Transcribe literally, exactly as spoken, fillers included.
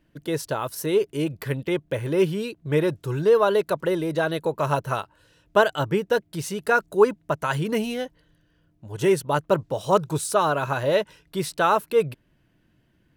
के स्टाफ़ से एक घंटे पहले ही मेरे धुलने वाले कपड़े ले जाने को कहा था पर अभी तक किसी का कोई पता ही नहीं है। मुझे इस बात पर बहुत गुस्सा आ रहा है कि स्टाफ़ के